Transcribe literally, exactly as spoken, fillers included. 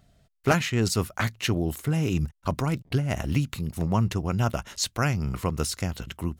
Flashes of actual flame, a bright glare leaping from one to another, sprang from the scattered group.